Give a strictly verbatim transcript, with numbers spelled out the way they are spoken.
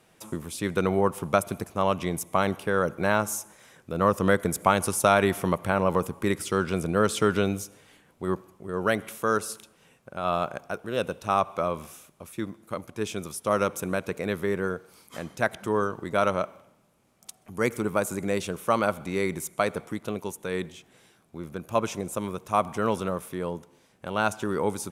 We've received an award for Best in Technology in Spine Care at N A S, the North American Spine Society, from a panel of orthopedic surgeons and neurosurgeons. We were, we were ranked first, uh, at, really at the top of a few competitions of startups and MedTech Innovator and Tech Tour. We got a breakthrough device designation from F D A despite the preclinical stage. We've been publishing in some of the top journals in our field. And last year we oversubscribed